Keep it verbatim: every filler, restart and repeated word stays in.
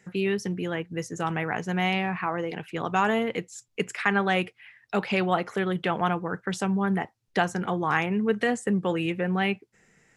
interviews and be like, this is on my resume. How are they going to feel about it? It's, it's kind of like, okay, well, I clearly don't want to work for someone that doesn't align with this and believe in like